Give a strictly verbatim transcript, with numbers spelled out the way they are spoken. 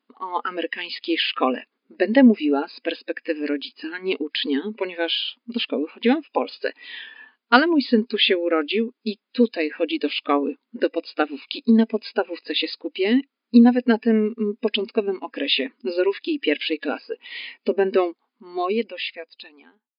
o amerykańskiej szkole. Będę mówiła z perspektywy rodzica, nie ucznia, ponieważ do szkoły chodziłam w Polsce. Ale mój syn tu się urodził i tutaj chodzi do szkoły, do podstawówki i na podstawówce się skupię i nawet na tym początkowym okresie, zerówki i pierwszej klasy. To będą moje doświadczenia.